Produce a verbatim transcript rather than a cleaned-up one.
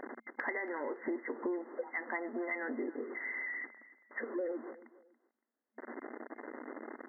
からの推測みたいな感じなので、それ